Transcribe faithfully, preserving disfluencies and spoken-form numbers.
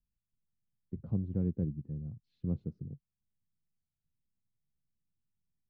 って感じられたりみたいなしました、その。